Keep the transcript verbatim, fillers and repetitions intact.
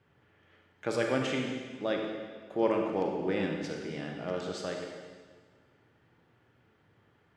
Because, like, when she, like, quote-unquote wins at the end, I was just like,